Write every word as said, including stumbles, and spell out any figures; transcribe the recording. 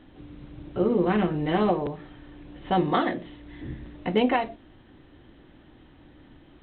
ooh, I don't know, some months. I think I